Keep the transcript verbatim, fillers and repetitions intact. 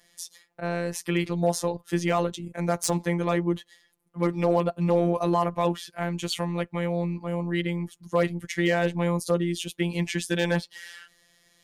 uh, skeletal muscle physiology, and that's something that I would would know know a lot about, um, just from like my own my own reading, writing for Triage, my own studies, just being interested in it.